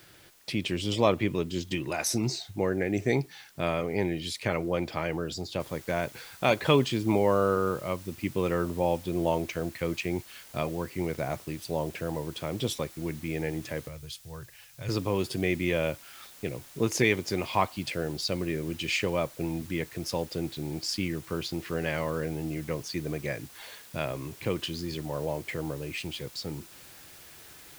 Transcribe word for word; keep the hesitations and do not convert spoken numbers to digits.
teachers. There's a lot of people that just do lessons more than anything, uh, and it's just kind of one-timers and stuff like that. Uh, coach is more of the people that are involved in long-term coaching, uh, working with athletes long-term over time, just like it would be in any type of other sport, as opposed to maybe a, you know, let's say if it's in hockey terms, somebody that would just show up and be a consultant and see your person for an hour and then you don't see them again. Um, coaches, these are more long-term relationships, and